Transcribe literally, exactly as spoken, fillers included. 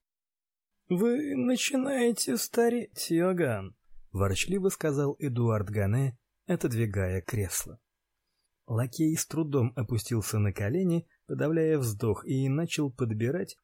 «Вы начинаете стареть, Иоганн», — ворчливо сказал Эдуард Гане, отодвигая кресло. Лакей с трудом опустился на колени, подавляя вздох, и начал подбирать